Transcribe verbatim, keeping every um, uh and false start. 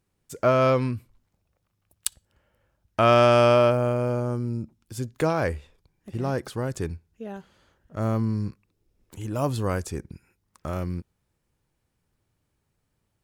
Um, um, it's a guy. Okay. He likes writing. Yeah. Um, he loves writing. Um.